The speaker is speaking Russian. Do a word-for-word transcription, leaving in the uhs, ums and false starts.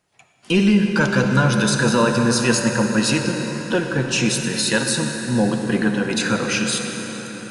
Или, как однажды сказал один известный композитор, только чистые сердцем могут приготовить хороший суп.